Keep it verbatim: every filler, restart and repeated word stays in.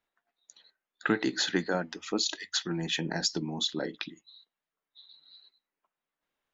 Critics regard the first explanation as the most likely.